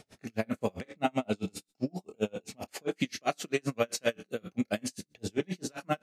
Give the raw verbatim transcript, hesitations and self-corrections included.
kleine Vorwegnahme, also das Buch, äh, es macht voll viel Spaß zu lesen, weil es halt äh, Punkt eins persönliche Sachen hat,